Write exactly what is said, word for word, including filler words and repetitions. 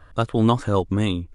That will not help me.